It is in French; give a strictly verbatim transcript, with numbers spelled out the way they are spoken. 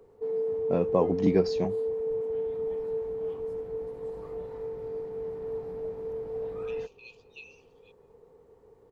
euh, par obligation.